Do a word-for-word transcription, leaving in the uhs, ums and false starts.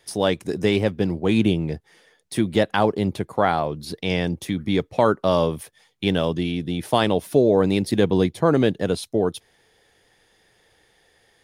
It's like they have been waiting to get out into crowds and to be a part of, you know, the the Final Four in the N C double A tournament at a sports.